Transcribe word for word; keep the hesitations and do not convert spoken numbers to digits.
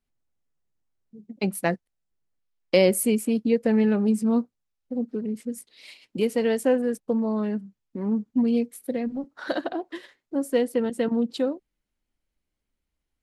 Exacto. Eh, sí, sí, yo también lo mismo, como tú dices. Diez cervezas es como eh, mm, muy extremo. No sé, se me hace mucho.